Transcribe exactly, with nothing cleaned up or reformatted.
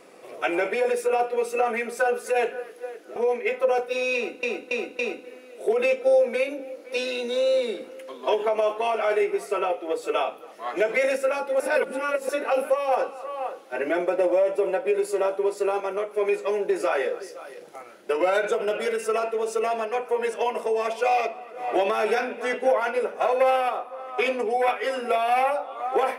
And Nabi alayhi salatu wasalam himself said, Hum itrati khuliqu min tini. Aw kama qala alayhi salatu wasalam. Nabi alayhi salatu wasalam said alfaz. I remember the words of Nabi alayhi salatu wasalam are not from his own desires. The words of Nabi alayhi salatu wasalam are not from his own khawashat. وَمَا يَنْتِقُ عَنِ الْهَوَىٰ إِنْ هُوَ إِلَّا